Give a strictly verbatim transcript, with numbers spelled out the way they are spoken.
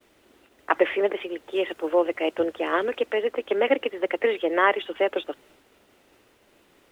Απευθύνεται σε ηλικίες από δώδεκα ετών και άνω και παίζεται και μέχρι και τις δεκατρείς Γενάρη στο θέατρο στα